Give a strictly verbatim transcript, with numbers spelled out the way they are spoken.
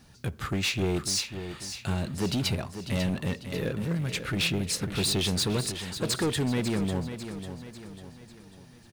appreciates uh, the detail and it, it very much appreciates the precision. So let's let's go to maybe a more